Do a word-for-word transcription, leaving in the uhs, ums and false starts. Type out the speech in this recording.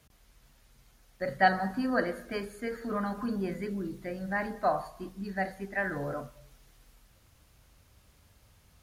Per tal motivo le stesse furono quindi eseguite in vari posti diversi tra loro.